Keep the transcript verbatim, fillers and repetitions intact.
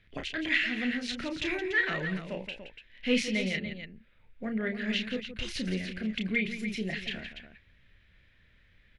What under heaven has come to her now? he thought, hastening in, wondering how she could possibly have come to grief since he left her.